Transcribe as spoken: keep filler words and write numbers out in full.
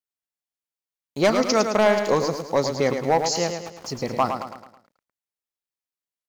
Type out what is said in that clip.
Я хочу отправить отзыв о Сбербоксе в Сбербанк.